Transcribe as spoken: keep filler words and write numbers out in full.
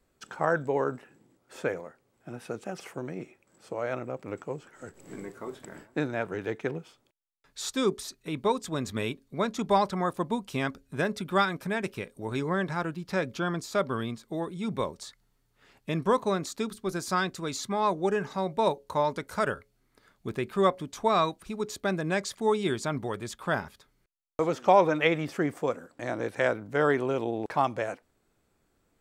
Cardboard sailor. And I said, that's for me. So I ended up in the Coast Guard. In the Coast Guard. Isn't that ridiculous? Stoops, a boatswain's mate, went to Baltimore for boot camp, then to Groton, Connecticut, where he learned how to detect German submarines or U-boats. In Brooklyn, Stoops was assigned to a small wooden hull boat called a cutter. With a crew up to twelve, he would spend the next four years on board this craft. It was called an eighty-three footer, and it had very little combat.